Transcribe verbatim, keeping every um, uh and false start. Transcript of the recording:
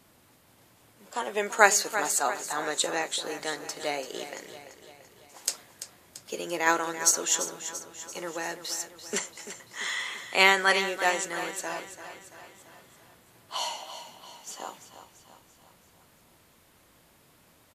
I'm kind of impressed with myself with how much I've actually done today, even. Getting it out on the social interwebs. And letting you guys know what's up. So...